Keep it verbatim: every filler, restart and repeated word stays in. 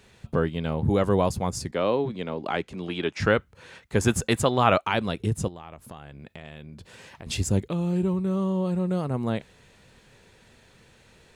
or, you know, whoever else wants to go, you know, I can lead a trip, because it's it's a lot of I'm like it's a lot of fun. And and she's like, oh, I don't know, I don't know. And I'm like,